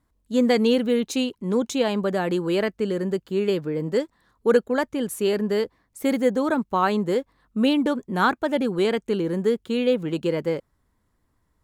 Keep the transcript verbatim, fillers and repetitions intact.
இந்த நீர்வீழ்ச்சி நூற்றி ஐம்பது அடி உயரத்திலிருந்து கீழே விழுந்து, ஒரு குளத்தில் சேர்ந்து, சிறிது தூரம் பாய்ந்து, மீண்டும் நாற்பது அடி உயரத்தில் இருந்து கீழே விழுகிறது.